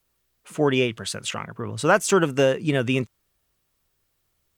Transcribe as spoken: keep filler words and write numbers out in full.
forty-eight percent strong approval. So that's sort of the, you know, the